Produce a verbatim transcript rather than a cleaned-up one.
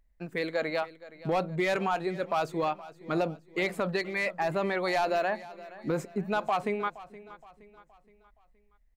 Fail कर गया, बहुत बेयर मार्जिन से पास हुआ। मतलब एक सब्जेक्ट में ऐसा मेरे को याद आ रहा है, बस इतना पासिंग मार्क्स